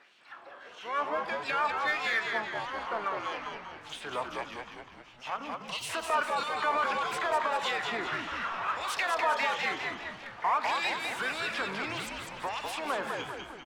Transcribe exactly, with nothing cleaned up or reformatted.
Անգլի զրույցը մինուս վաթսուն է։